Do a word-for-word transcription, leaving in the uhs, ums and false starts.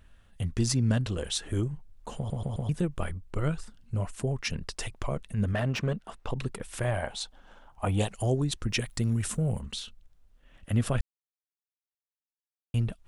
and busy meddlers who call neither by birth nor fortune to take part in the management of public affairs are yet always projecting reforms. And if I find